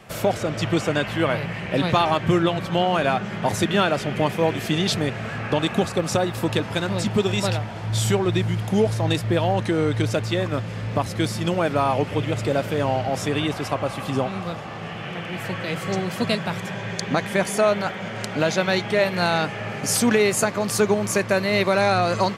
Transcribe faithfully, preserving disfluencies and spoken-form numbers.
Force un petit peu sa nature, elle, elle ouais. part un peu lentement. Elle a, alors c'est bien, elle a son point fort du finish, mais dans des courses comme ça, il faut qu'elle prenne un ouais. petit peu de risque voilà. sur le début de course en espérant que, que ça tienne, parce que sinon elle va reproduire ce qu'elle a fait en, en série et ce ne sera pas suffisant. Ouais. Il faut, il faut, il faut qu'elle parte. McPherson, la Jamaïcaine, sous les cinquante secondes cette année. Et voilà. En